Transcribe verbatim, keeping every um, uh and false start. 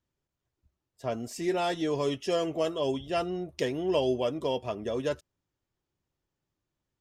陳師奶要去將軍澳欣景路搵個朋友一